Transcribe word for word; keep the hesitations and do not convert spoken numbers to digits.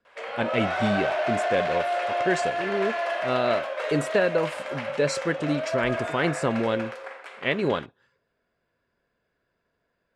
an idea instead of a person. Mm-hmm. Uh, instead of desperately trying to find someone, anyone.